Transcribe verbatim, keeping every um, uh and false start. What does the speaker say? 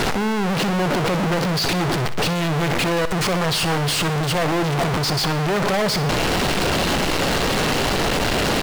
um requerimento do próprio governo escrito que requer informações sobre os valores de compensação ambiental, assim,